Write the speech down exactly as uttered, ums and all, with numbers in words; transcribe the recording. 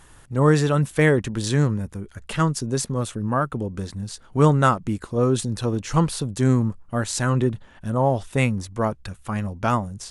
Nor is it unfair to presume that the accounts of this most remarkable business will not be closed until the trumps of doom are sounded and all things brought to final balance.